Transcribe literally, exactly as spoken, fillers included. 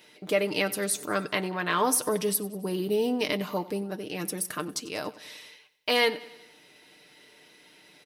getting answers from anyone else or just waiting and hoping that the answers come to you. And